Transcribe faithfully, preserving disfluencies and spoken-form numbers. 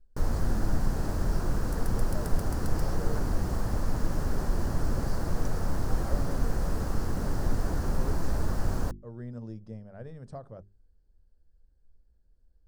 Arena League game, and I didn't even talk about